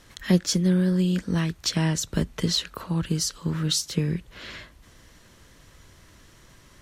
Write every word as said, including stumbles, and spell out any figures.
I generally like jazz, but this record is oversteered.